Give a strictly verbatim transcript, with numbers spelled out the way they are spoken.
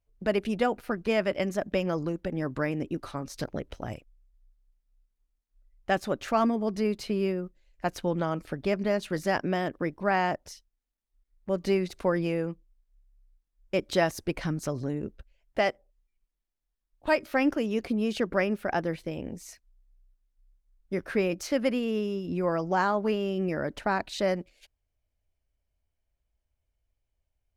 But if you don't forgive, it ends up being a loop in your brain that you constantly play. That's what trauma will do to you. That's what non-forgiveness, resentment, regret will do for you. It just becomes a loop that, quite frankly, you can use your brain for other things. Your creativity, your allowing, your attraction.